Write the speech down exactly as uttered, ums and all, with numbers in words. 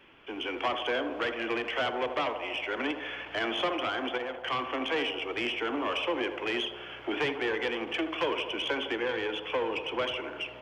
In Potsdam regularly travel about East Germany, and sometimes they have confrontations with East German or Soviet police who think they are getting too close to sensitive areas closed to Westerners.